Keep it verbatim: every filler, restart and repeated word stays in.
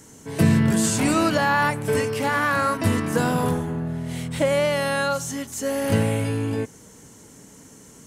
but you like the kind that don't hesitate.